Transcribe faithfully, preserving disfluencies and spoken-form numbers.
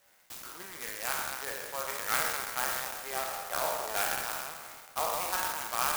Grüne, ja, diese Folge drei und drei, die wir ja auch geleitet haben. Auch die hatten die Wahl